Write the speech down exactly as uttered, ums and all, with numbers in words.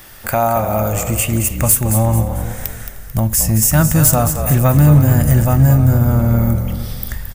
car je l'utilise pas souvent. Donc c'est un peu ça. Elle va même, elle va même euh,